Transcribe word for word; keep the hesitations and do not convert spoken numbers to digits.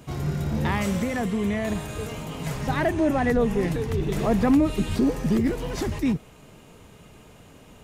and Dehradun air सारे दूर वाले लोग भी, और जम्मू देख रहे हो शक्ति